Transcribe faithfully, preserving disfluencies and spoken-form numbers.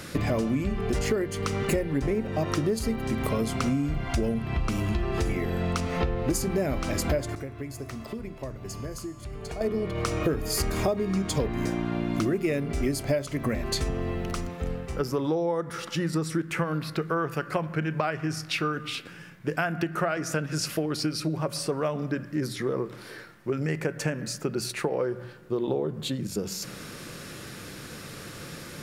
and how we, the church, can remain optimistic because we won't be here. Listen now as Pastor Brent brings the concluding part of his message entitled Earth's Coming Utopia. Here again is Pastor Grant. As the Lord Jesus returns to earth accompanied by his church, the Antichrist and his forces who have surrounded Israel will make attempts to destroy the Lord Jesus.